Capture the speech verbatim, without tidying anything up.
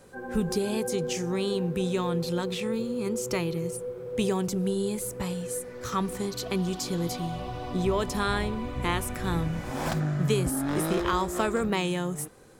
who dare to dream beyond luxury and status, beyond mere space, comfort and utility. Your time has come. This is the Alfa Romeo